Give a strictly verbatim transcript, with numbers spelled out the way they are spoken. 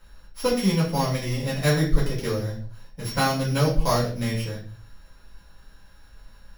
Such uniformity in every particular is found in no part of nature.